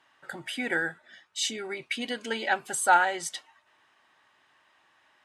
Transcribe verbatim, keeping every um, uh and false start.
computer, she repeatedly emphasized